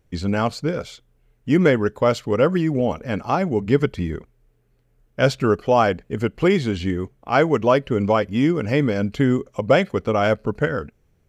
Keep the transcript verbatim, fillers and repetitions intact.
He's announced this: "You may request whatever you want, and I will give it to you." Esther replied, "If it pleases you, I would like to invite you and Haman to a banquet that I have prepared."